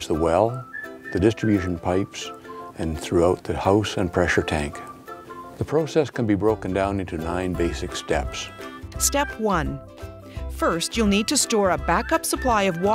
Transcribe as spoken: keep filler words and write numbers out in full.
The well, the distribution pipes, and throughout the house and pressure tank. The process can be broken down into nine basic steps. Step one. First, you'll need to store a backup supply of water